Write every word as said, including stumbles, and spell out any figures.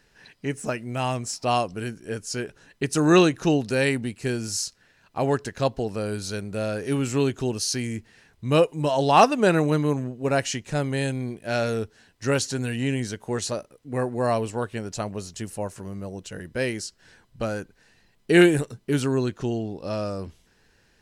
it's like nonstop, but it, it's a, it's a really cool day because I worked a couple of those, and uh, it was really cool to see. Mo- mo- a lot of the men and women would actually come in uh, dressed in their unis. Of course, I, where where I was working at the time wasn't too far from a military base, but it it was a really cool uh,